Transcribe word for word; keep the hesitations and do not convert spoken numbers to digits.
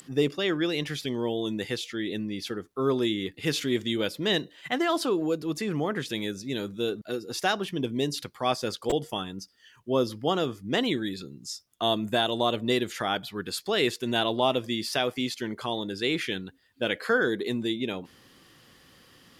they play a really interesting role in the history, in the sort of early history of the U S Mint. And they also, what, what's even more interesting is, you know, the establishment of mints to process gold finds was one of many reasons um, that a lot of native tribes were displaced, and that a lot of the southeastern colonization that occurred in the, you know,